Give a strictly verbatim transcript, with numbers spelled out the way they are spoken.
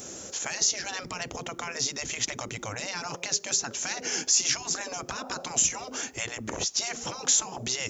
Fait, si je n'aime pas les protocoles, les idées fixes, les copier-coller, alors qu'est-ce que ça te fait si j'ose les nœuds papes, attention, et les bustiers Franck Sorbier?